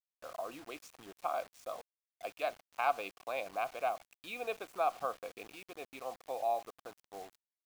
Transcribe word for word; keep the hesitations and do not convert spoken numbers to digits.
are you wasting your time? So again, have a plan, map it out. Even if it's not perfect, and even if you don't pull all the principles